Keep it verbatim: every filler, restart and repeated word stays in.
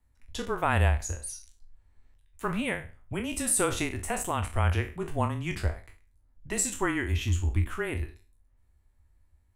to provide access. From here, we need to associate the test launch project with one in U-Track. This is where your issues will be created.